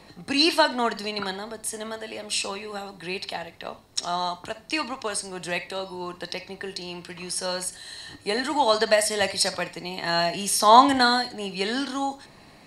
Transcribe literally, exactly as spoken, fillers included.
ಬ್ರೀಫಾಗಿ ನೋಡಿದ್ವಿ ನಿಮ್ಮನ್ನು, ಬಟ್ ಸಿನಿಮಾದಲ್ಲಿ I am sure you have a great character. ಪ್ರತಿಯೊಬ್ಬರು ಪರ್ಸನ್ಗೂ, ಡೈರೆಕ್ಟರ್ಗೂ, ದ ಟೆಕ್ನಿಕಲ್ ಟೀಮ್, ಪ್ರೊಡ್ಯೂಸರ್ಸ್ ಎಲ್ರಿಗೂ ಆಲ್ ದ ಬೆಸ್ಟ್ ಹೇಳಕ್ಕೆ ಇಷ್ಟಪಡ್ತೀನಿ. ಈ ಸಾಂಗ್ನ ನೀವು ಎಲ್ಲರೂ